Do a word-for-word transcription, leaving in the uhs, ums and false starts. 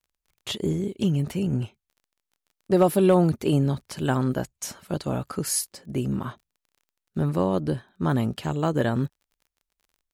i ingenting. Det var för långt inåt landet för att vara kustdimma. Men vad man än kallade den